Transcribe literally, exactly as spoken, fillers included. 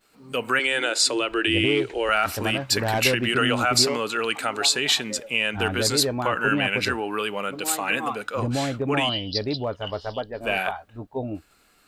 they'll bring in a celebrity or athlete to contribute, or you'll have some of those early conversations, and their business partner or manager will really want to define it. And they'll be like, oh, what do you that?